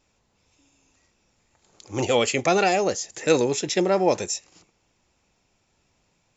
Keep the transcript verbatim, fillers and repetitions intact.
мне очень понравилось ты лучше чем работать